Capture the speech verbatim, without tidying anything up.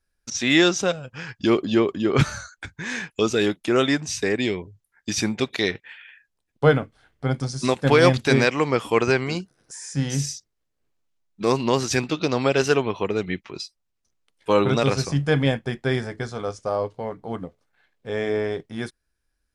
Sí, o sea, yo, yo, yo, o sea, yo quiero a alguien serio y siento que Bueno, pero entonces si no te puede obtener miente, lo mejor de mí. sí, s- No, no, siento que no merece lo mejor de mí, pues, por pero alguna entonces si razón. te miente y te dice que solo ha estado con uno. eh, y